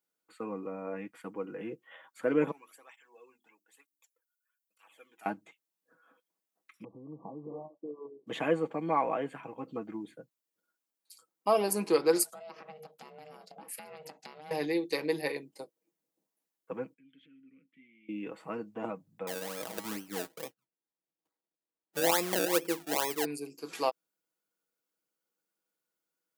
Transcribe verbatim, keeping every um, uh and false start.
هيخسر والّا هيكسب والّا إيه، بس خلّي بالك هو مكسبها حلو أوي، أنت لو كسبت أنت حرفيًا بتعدّي. لكن هي مش عايزة بقى مش عايزة طمَع وعايزة حركات مدروسة. آه، لازم تبقى دارس كل حاجة أنت بتعملها، تبقى فاهم أنت بتعملها ليه وتعملها إمتى. طَب أنت أنت شايف دلوقتي أسعار الدهب عاملة إزاي طيب؟ هي عمّالة تطلع وتنزل، تطلع